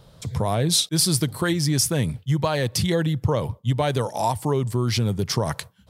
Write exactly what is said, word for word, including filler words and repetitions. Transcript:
Surprise. This is the craziest thing. You buy a T R D Pro, you buy their off-road version of the truck.